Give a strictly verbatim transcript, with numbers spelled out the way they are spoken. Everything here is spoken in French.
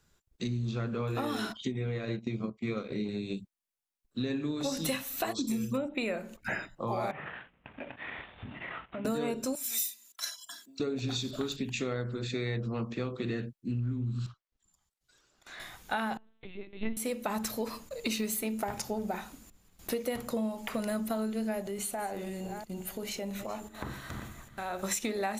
Et j'adore les Oh, télé-réalités vampires et les loups oh, t'es aussi, fan parce que, de vampires. ouais, Oh, on aurait donc, tout vu. donc je suppose que tu aurais préféré être vampire que d'être une louve. Ah, je je ne sais pas trop. Je sais pas trop. Bah, peut-être qu'on qu'on en parlera de ça une, une prochaine fois. Ah, parce que là,